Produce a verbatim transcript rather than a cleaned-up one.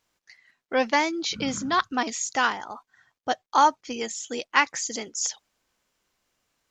Revenge is not my style, but obviously accidents